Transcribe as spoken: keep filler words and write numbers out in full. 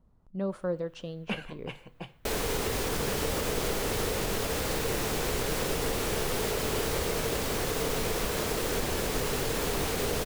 No further change appeared.